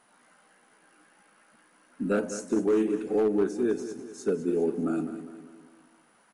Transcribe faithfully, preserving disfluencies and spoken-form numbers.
"That's the way it always is," said the old man.